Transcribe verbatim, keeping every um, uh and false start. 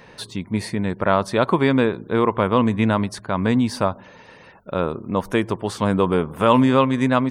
k misijnej práci. Ako vieme, Európa je veľmi dynamická, mení sa, no v tejto poslednej dobe veľmi, veľmi dynamická.